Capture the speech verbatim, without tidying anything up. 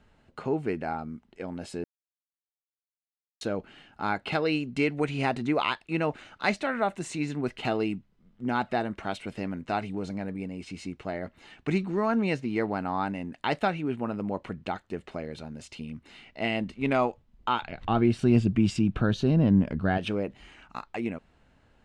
COVID um, illnesses. So uh, Kelly did what he had to do. I, you know, I started off the season with Kelly not that impressed with him and thought he wasn't going to be an A C C player. But he grew on me as the year went on, and I thought he was one of the more productive players on this team. And, you know, I, obviously as a B C person and a graduate, uh, you know,